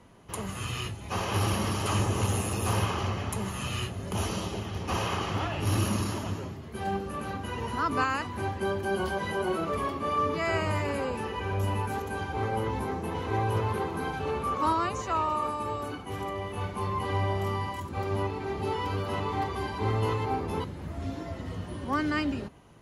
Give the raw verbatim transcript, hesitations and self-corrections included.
Not bad. Yay! Coin show. one ninety.